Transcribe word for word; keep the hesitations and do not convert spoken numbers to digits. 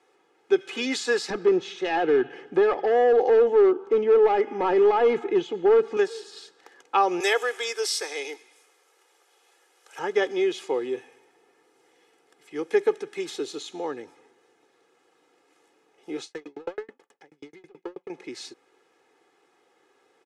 The pieces have been shattered. They're all over in your life. My life is worthless. I'll never be the same. But I got news for you. If you'll pick up the pieces this morning, you'll say, Lord, I give you the broken pieces.